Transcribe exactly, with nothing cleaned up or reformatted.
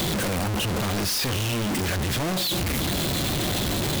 Euh, on parlait Cergy et la Défense.